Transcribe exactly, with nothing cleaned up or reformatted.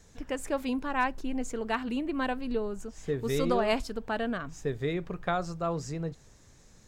que eu vim parar aqui, nesse lugar lindo e maravilhoso, Cê o veio, sudoeste do Paraná. Você veio por causa da usina de...